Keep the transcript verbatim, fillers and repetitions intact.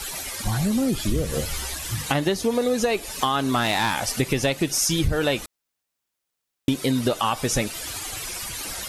why am I here? And this woman was like on my ass because I could see her like in the office like,